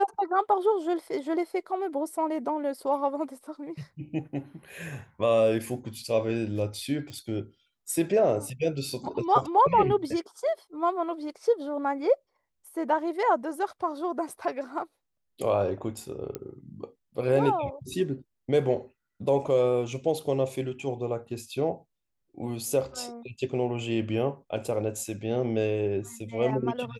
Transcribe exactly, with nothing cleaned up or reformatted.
quatre grammes par jour, je le fais, je l'ai fait quand me brossant les dents le soir avant de dormir. Bah, il faut que tu travailles là-dessus parce que c'est bien, c'est bien de s'en- Moi, moi, mon s'entraîner. objectif, moi, mon objectif journalier, c'est d'arriver à deux heures par jour d'Instagram. Ouais, écoute, euh, bah, rien n'est Wow. impossible. Mais bon, donc euh, je pense qu'on a fait le tour de la question. Où certes, Ouais. la technologie est bien, Internet c'est bien, mais c'est Mais vraiment euh, malheureusement,